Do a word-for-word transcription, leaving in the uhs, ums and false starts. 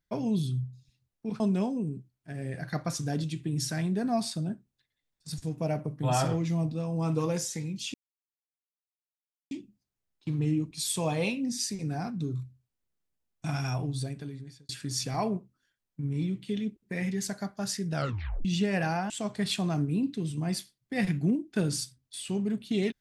só uso. Por não, é, a capacidade de pensar ainda é nossa, né? Se você for parar para pensar, Claro. hoje um, ado- um adolescente que meio que só é ensinado a usar a inteligência artificial, meio que ele perde essa capacidade de gerar só questionamentos, mas perguntas sobre o que ele